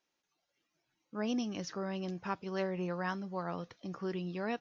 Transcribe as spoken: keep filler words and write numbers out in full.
Reining is growing in popularity around the world, including Europe,